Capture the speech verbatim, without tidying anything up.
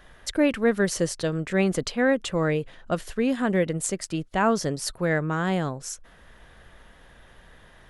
This great river system drains a territory of three hundred sixty thousand square miles.